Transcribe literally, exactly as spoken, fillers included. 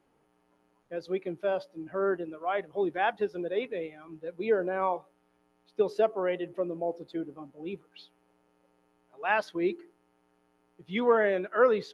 as we confessed and heard in the rite of holy baptism at eight A M, that we are now still separated from the multitude of unbelievers. Now, last week, if you were in early